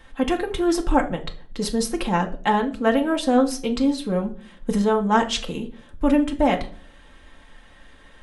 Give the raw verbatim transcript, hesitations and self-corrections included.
I took him to his apartment, dismissed the cab, and, letting ourselves into his room with his own latch-key, put him to bed.